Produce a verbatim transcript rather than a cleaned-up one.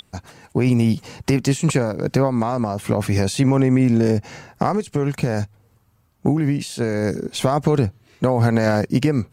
uenig i. Det, det synes jeg, det var meget, meget fluffy her. Simon Emil øh, Ammitzbøll kan muligvis øh, svare på det, når han er igennem.